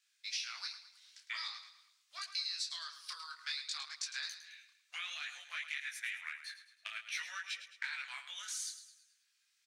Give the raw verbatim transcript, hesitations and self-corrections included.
Shall we? Rob, what is our third main topic today? Well, I hope I get his name right. Uh, George Adamopoulos?